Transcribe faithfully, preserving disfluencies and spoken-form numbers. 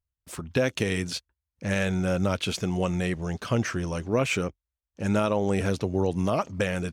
for decades, and uh, not just in one neighboring country like Russia. And not only has the world not banned it